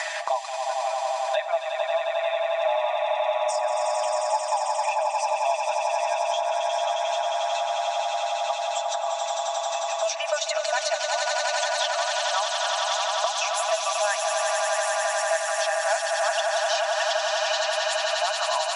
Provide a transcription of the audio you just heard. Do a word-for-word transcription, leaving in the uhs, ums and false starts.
Możliwość otwarcia od szóstego maja.